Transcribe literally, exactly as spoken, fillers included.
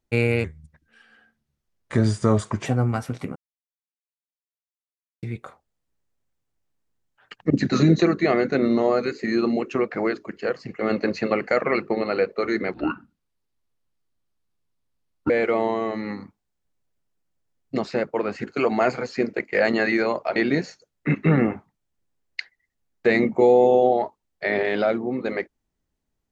Eh, ¿Qué has estado escuchando más últimamente. Si te soy sincero, últimamente no he decidido mucho lo que voy a escuchar, simplemente enciendo el carro, le pongo un aleatorio y me voy. Pero, mm, no sé, por decirte lo más reciente que he añadido a mi list, tengo el álbum de